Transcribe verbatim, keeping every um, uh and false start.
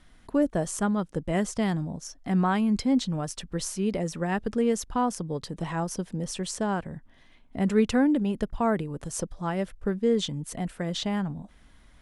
with us some of the best animals, and my intention was to proceed as rapidly as possible to the house of Mister Sutter, and return to meet the party with a supply of provisions and fresh animals.